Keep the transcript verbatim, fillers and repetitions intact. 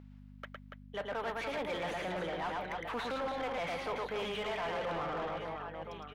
L'approvazione dell'assemblea fu solo un pretesto per il generale romano.